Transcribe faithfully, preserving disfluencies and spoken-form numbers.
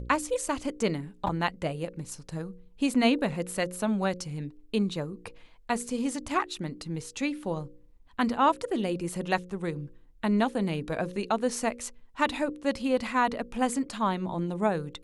As he sat at dinner on that day at Mistletoe, his neighbour had said some word to him, in joke, as to his attachment to Miss Trefoil, and after the ladies had left the room, another neighbour of the other sex had hoped that he had had a pleasant time on the road.